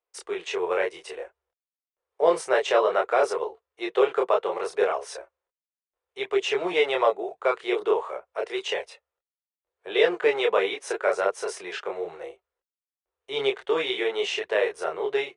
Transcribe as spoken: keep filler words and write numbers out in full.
вспыльчивого родителя. Он сначала наказывал и только потом разбирался. И почему я не могу, как Евдоха, отвечать? Ленка не боится казаться слишком умной. И никто ее не считает занудой